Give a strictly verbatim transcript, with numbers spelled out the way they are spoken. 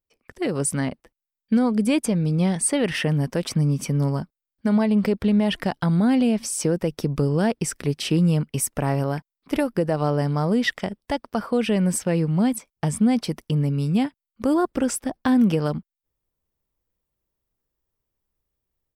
Кто его знает. Но к детям меня совершенно точно не тянуло. Но маленькая племяшка Амалия всё-таки была исключением из правила. Трёхгодовалая малышка, так похожая на свою мать, а значит и на меня, была просто ангелом.